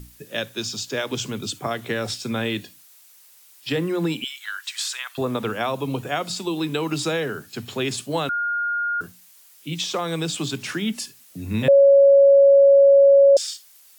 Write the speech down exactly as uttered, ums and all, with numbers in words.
at this establishment, this podcast tonight, genuinely eager to sample another album with absolutely no desire to place one. Each song on this was a treat. Mm-hmm. And